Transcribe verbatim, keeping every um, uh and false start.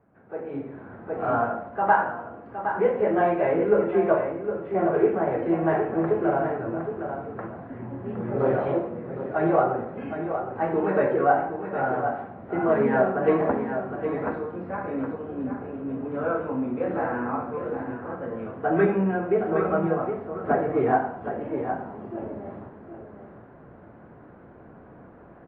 Vậy thì, vậy thì à, các bạn các bạn biết hiện nay cái lượng truy cập lượng truy cập clip này ở trên mạng YouTube là này là YouTube là mười chín bao nhiêu ạ? Bao nhiêu ạ? Anh số mười bảy triệu ạ. Anh số mười bảy triệu ạ. Xin mời bạn Linh, bạn Linh cái số chính xác thì mình không mình không nhớ đâu, nhưng mà mình biết là nó số là rất là nhiều. Bạn Minh biết số là bao nhiêu ạ? Biết số là gì hả? Là gì hả?